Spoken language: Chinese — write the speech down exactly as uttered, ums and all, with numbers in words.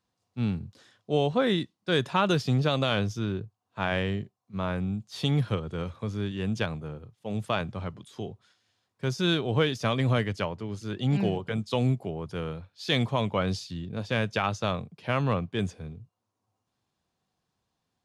嗯，我会对他的形象当然是还蛮亲和的，或是演讲的风范都还不错。可是我会想要另外一个角度是英国跟中国的现况关系，嗯、那现在加上 Cameron 变成